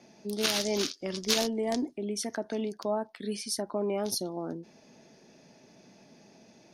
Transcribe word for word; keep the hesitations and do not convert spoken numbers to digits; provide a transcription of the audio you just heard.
Mendearen erdialdean Eliza Katolikoa krisi sakonean zegoen.